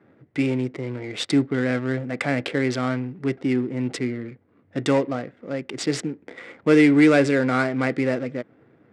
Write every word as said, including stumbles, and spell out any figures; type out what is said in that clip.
be anything or you're stupid or whatever, and that kind of carries on with you into your adult life. Like, it's just, whether you realize it or not, it might be that, like, that